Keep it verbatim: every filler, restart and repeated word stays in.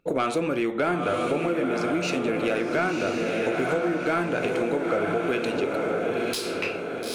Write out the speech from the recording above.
kubanza muri Uganda bomwebemezi bw'ishengero lya Uganda okwiha Uganda etunga obugabe bw'okwetegeka